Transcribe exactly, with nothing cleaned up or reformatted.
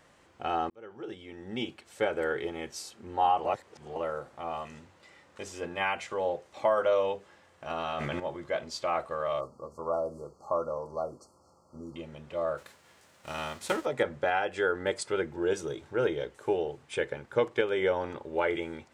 um, but a really unique feather in its model. Um, this is a natural Pardo, um, and what we've got in stock are a, a variety of Pardo light, medium, and dark. Um, sort of like a badger mixed with a grizzly. Really a cool chicken. Coq de Leon whiting